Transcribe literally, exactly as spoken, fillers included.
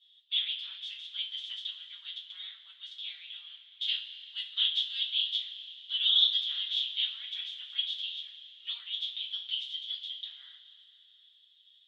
Mary Cox explained the system under which Briarwood was carried on, too, with much good nature, but all the time she never addressed the French teacher, nor did she pay the least attention to her.